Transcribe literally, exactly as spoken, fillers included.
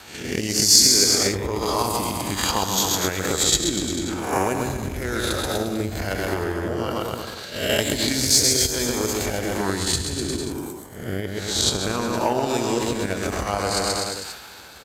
And you can see that coffee becomes rank two when compared to only category one. I could do the same thing with category two. Right? So now I'm only looking at the product